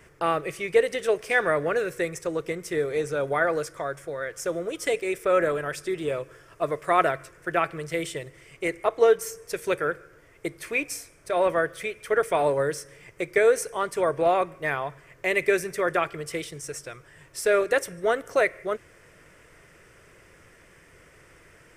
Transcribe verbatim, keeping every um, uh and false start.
Um, if you get a digital camera, one of the things to look into is a wireless card for it. So when we take a photo in our studio of a product for documentation, it uploads to Flickr, it tweets to all of our tweet Twitter followers, it goes onto our blog now, and it goes into our documentation system. So that's one click, one